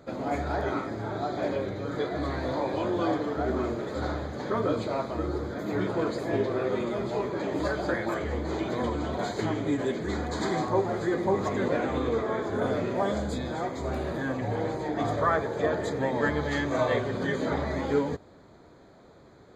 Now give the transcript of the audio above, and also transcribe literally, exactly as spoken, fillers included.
Company that reupholstered uh, planes and these private jets, and they bring them in and they can redo them.